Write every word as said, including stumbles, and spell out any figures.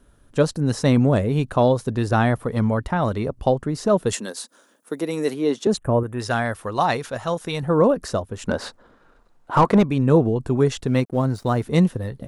Just in the same way, he calls the desire for immortality a paltry selfishness, forgetting that he has just called the desire for life a healthy and heroic selfishness. How can it be noble to wish to make one's life infinite